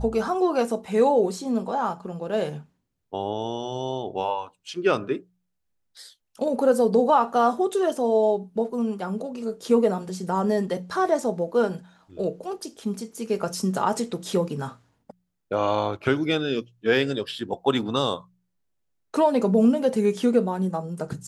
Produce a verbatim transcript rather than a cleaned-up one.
거기 한국에서 배워 오시는 거야, 그런 거를. 어, 와, 신기한데? 어, 그래서 너가 아까 호주에서 먹은 양고기가 기억에 남듯이 나는 네팔에서 먹은 음. 어, 꽁치 김치찌개가 진짜 아직도 기억이 나. 야, 결국에는 여- 여행은 역시 먹거리구나. 그러니까 먹는 게 되게 기억에 많이 남는다, 그치?